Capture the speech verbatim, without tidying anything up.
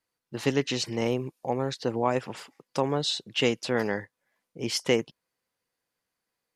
The village's name honors the wife of Thomas J. Turner, a statesman.